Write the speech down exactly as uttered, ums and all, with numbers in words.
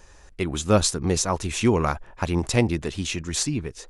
It was thus that Miss Altifiorla had intended that he should receive it.